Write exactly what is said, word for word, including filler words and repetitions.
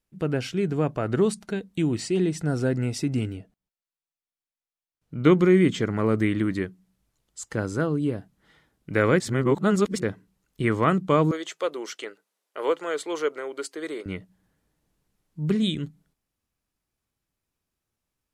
подошли два подростка и уселись на заднее сиденье. «Добрый вечер, молодые люди», — сказал я. «Давайте мы окна запустим. Иван Павлович Подушкин. Вот мое служебное удостоверение». «Блин!»